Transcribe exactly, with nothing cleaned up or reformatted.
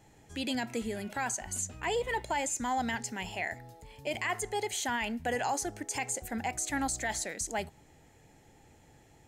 speeding up the healing process. I even apply a small amount to my hair. It adds a bit of shine, but it also protects it from external stressors like